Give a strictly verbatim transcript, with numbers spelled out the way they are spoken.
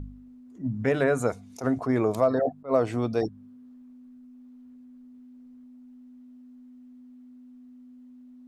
Beleza, tranquilo. Valeu pela ajuda aí.